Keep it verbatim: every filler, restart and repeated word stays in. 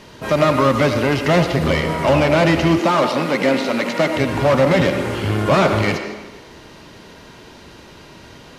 The number of visitors drastically, only ninety-two thousand against an expected quarter million, but it's